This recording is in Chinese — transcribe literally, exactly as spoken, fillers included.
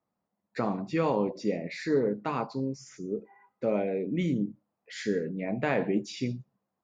掌教简氏大宗祠的历史年代为清。